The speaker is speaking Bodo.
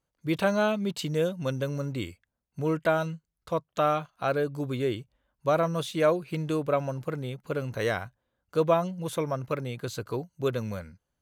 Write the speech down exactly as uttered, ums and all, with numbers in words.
"बिथाङा मिथिनो मोनदोंमोनदि मुल्तान, ठट्टा आरो गुबैयै वाराणसीआव हिन्दू ब्राह्मणफोरनि फोरोंथाया गोबां मुसलमानफोरनि गोसोखौ बोदोंमोन।"